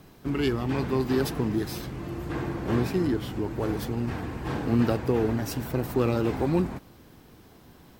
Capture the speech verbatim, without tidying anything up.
Siempre llevamos dos días con diez homicidios, lo cual es un, un dato, una cifra fuera de lo común.